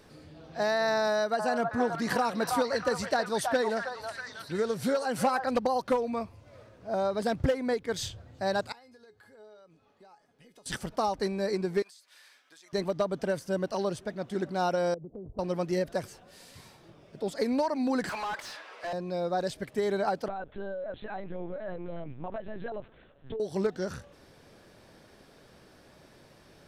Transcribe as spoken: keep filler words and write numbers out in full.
Uh, wij zijn een ploeg die graag met veel intensiteit wil spelen. We willen veel en vaak aan de bal komen. Uh, wij zijn playmakers en uiteindelijk uh, ja, heeft dat zich vertaald in, uh, in de winst. Dus ik denk wat dat betreft, uh, met alle respect natuurlijk naar uh, de tegenstander, want die heeft echt het ons enorm moeilijk gemaakt. En uh, wij respecteren uiteraard uh, F C Eindhoven, en, uh, maar wij zijn zelf dolgelukkig.